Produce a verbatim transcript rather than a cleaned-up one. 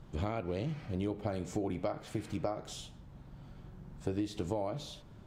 hardware and you're paying forty bucks, fifty bucks for this device,